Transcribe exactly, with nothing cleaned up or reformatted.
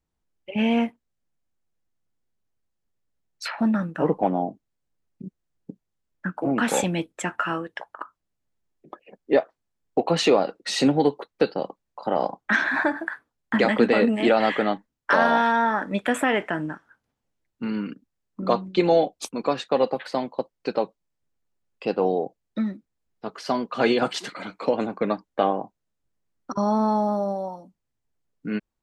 ええ、そうなんだ。あるかな。なんかお菓子めっちゃ買うとか。いや、お菓子は死ぬほど食ってたから、あ、なる逆でいほどね。らなくなった。ああ、満たされたんだ。うん。うん。楽器も昔からたくさん買ってたけど、うん。たくさん買い飽きたから買わなくなった。ああ。うん。